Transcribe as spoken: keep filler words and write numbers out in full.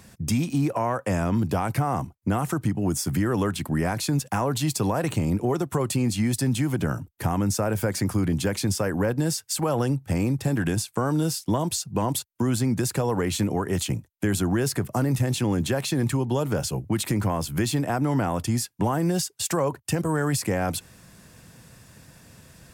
D E R M dot com. Not for people with severe allergic reactions, allergies to lidocaine, or the proteins used in Juvederm. Common side effects include injection site redness, swelling, pain, tenderness, firmness, lumps, bumps, bruising, discoloration, or itching. There's a risk of unintentional injection into a blood vessel, which can cause vision abnormalities, blindness, stroke, temporary scabs,